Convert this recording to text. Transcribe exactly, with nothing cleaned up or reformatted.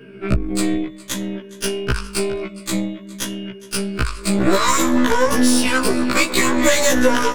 Want you, we can bring it down.